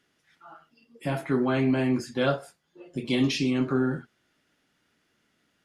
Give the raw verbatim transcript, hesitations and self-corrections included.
After Wang Mang's death, the Genshi Emperor